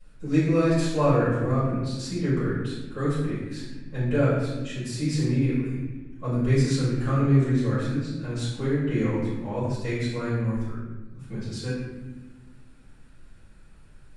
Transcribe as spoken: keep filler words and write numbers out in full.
The legalized slaughter of robins, cedar birds, grosbeaks, and doves should cease immediately, on the basis of economy of resources and a square deal to all the states lying northward of Mississippi.